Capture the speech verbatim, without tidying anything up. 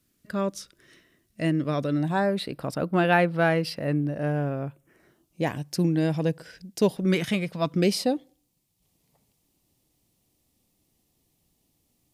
had. En we hadden een huis. Ik had ook mijn rijbewijs. En uh, ja, toen uh, had ik toch, ging ik wat missen.